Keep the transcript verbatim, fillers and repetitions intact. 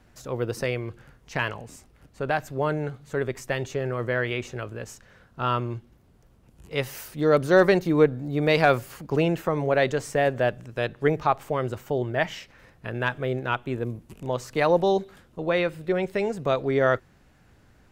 over the same channels. So that's one sort of extension or variation of this. Um, if you're observant, you, would, you may have gleaned from what I just said that, that ring pop forms a full mesh, and that may not be the most scalable way of doing things, but we are